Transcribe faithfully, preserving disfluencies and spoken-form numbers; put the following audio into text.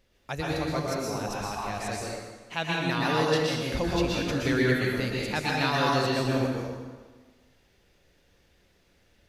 I think we talked about this in the last podcast. Like, having knowledge and coaching are two very different things. Having knowledge is knowing